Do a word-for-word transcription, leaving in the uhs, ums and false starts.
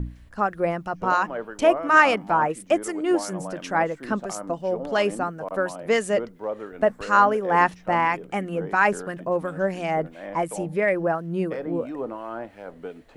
called Grandpapa. Hello, Take my I'm advice. It's a nuisance to try to compass I'm the whole Joel place on the first visit. But Polly laughed back, and the advice went over her head, as he very well knew it would.